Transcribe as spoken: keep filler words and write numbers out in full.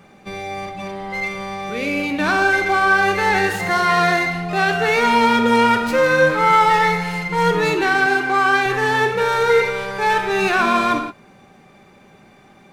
We know by the sky that we are not too high, and we know by the moon that we are